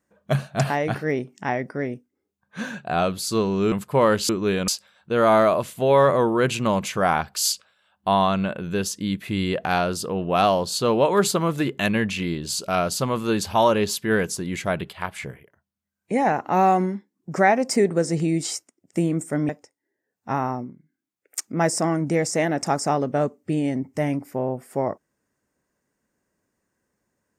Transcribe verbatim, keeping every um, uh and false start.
I agree. I agree. Absolutely. Of course. And there are four original tracks on this E P as well. So what were some of the energies, uh, some of these holiday spirits that you tried to capture here? Yeah, um, gratitude was a huge theme for me. Um, my song, Dear Santa, talks all about being thankful for